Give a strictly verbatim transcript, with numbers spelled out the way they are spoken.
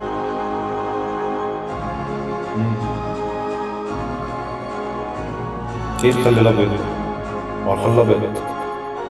كيف خلي الابيض؟ وخلي الابيض